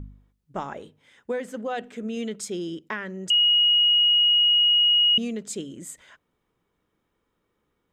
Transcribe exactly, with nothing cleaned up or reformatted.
by. Whereas the word community and communities